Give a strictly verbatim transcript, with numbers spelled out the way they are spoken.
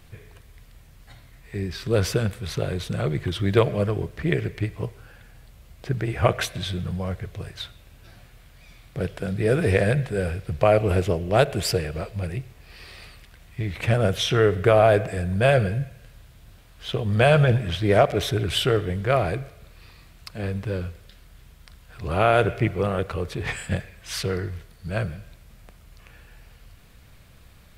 is less emphasized now because we don't want to appear to people to be hucksters in the marketplace. But on the other hand, uh, the Bible has a lot to say about money. You cannot serve God and mammon. So mammon is the opposite of serving God. And uh, a lot of people in our culture serve mammon.